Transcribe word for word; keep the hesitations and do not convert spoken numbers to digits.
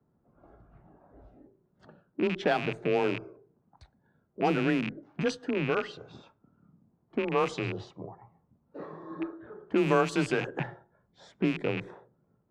Luke chapter four, I wanted to read just two verses. Two verses this morning. Two verses that speak of